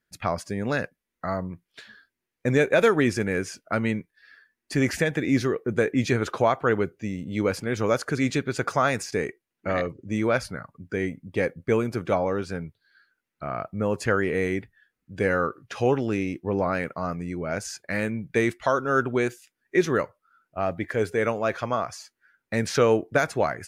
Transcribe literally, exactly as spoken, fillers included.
It's Palestinian land. Um, and the other reason is, I mean, to the extent that Israel, that Egypt has cooperated with the U S and Israel, that's because Egypt is a client state of right. the U S now. They get billions of dollars in uh, military aid. They're totally reliant on the U S, and they've partnered with Israel uh, because they don't like Hamas. And so that's why.